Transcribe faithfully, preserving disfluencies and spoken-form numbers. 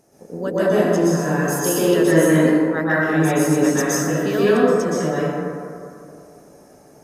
What that means is that the state doesn't recognize me as an expert in the field until I